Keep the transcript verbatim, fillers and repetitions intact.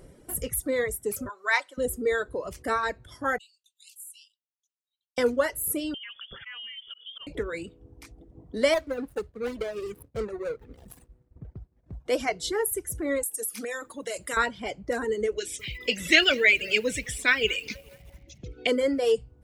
Experienced this miraculous miracle of God parting the Red Sea. And what seemed victory led them to three days in the wilderness. They had just experienced this miracle that God had done, and it was exhilarating. It was exciting. And then they